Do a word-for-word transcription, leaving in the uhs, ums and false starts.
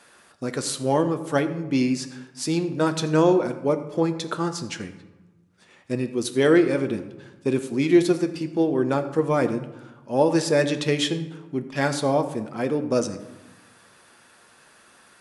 like a swarm of frightened bees, seemed not to know at what point to concentrate. And it was very evident that if leaders of the people were not provided, all this agitation would pass off in idle buzzing.